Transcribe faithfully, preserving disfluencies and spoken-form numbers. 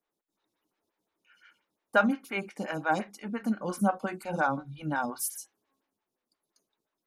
Damit wirkte er weit über den Osnabrücker Raum hinaus.